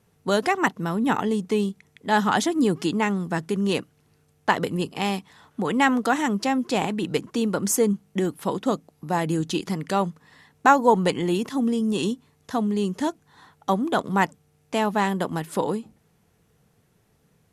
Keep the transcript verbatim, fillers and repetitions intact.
Với các mạch máu nhỏ li ti, đòi hỏi rất nhiều kỹ năng và kinh nghiệm. Tại Bệnh viện E, mỗi năm có hàng trăm trẻ bị bệnh tim bẩm sinh được phẫu thuật và điều trị thành công, bao gồm bệnh lý thông liên nhĩ, thông liên thất, ống động mạch, teo van động mạch phổi.